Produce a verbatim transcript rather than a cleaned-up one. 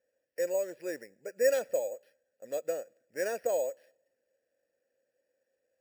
in longest living. But then I thought, I'm not done. Then I thought,